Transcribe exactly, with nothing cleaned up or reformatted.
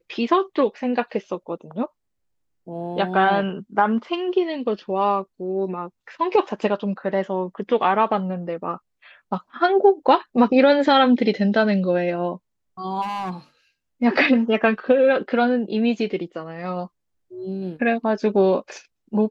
비서 쪽 생각했었거든요. 어, 약간 남 챙기는 거 좋아하고 막 성격 자체가 좀 그래서 그쪽 알아봤는데 막, 막 항공과? 막 이런 사람들이 된다는 거예요. 아, 약간, 약간 그, 그런 이미지들 있잖아요. 음, 그래가지고, 뭐,